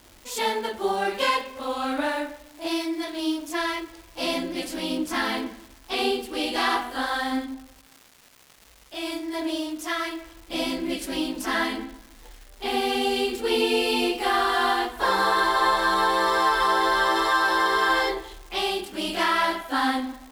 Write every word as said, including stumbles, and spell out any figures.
And the poor get poorer. In the meantime, in between time, ain't we got fun? In the meantime, in between time, ain't we got fun? Ain't we got fun?